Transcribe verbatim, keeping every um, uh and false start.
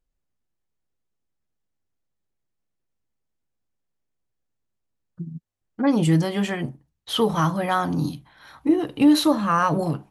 那你觉得就是速滑会让你，因为因为速滑我